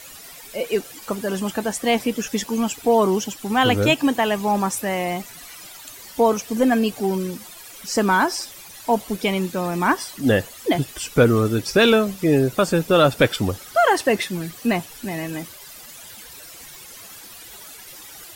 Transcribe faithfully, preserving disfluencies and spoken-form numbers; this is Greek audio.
ε, ο καπιταλισμός καταστρέφει τους φυσικούς μας πόρους, ας πούμε, αλλά Βέβαια. και εκμεταλλευόμαστε πόρους που δεν ανήκουν σε εμάς, όπου και αν είναι το εμάς. Ναι, ναι. Τους παίρνουμε εδώ έτσι θέλω και φάσε τώρα ας παίξουμε. Τώρα ας παίξουμε, ναι, ναι, ναι, ναι.